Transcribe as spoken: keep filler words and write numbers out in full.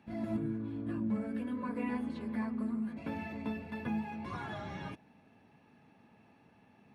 Not working, I'm working as a checkout girl.